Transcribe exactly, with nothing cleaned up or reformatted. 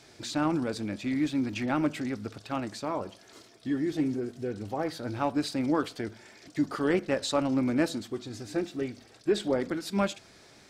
sound resonance. You're using the geometry of the photonic solids. You're using the, the device and how this thing works to, to create that sonoluminescence, which is essentially this way, but it's much